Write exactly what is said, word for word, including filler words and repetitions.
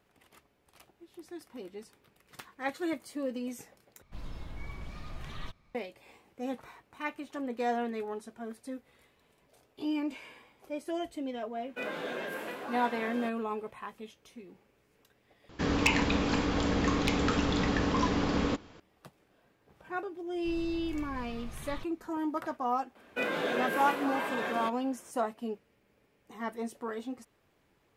It's just those pages. I actually have two of these. Fake. They had packaged them together and they weren't supposed to. And they sold it to me that way. Now they are no longer packaged too. Probably my second coloring book I bought. And I bought more for the drawings so I can have inspiration.